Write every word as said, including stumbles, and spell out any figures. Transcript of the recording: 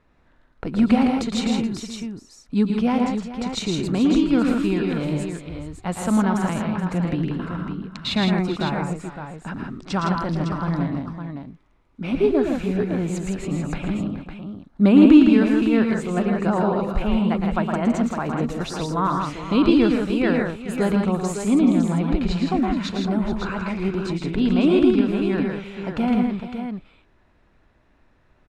But you get to choose. You get to choose. Maybe your fear is, as someone else I am going to be um, sharing with you guys, um, Jonathan McLernon. Maybe your fear is facing your pain. Maybe your fear is letting go of pain that you've identified with for so long. Maybe your fear is letting go of sin in your life because you don't actually know who God created you to be. Maybe your fear, again, again,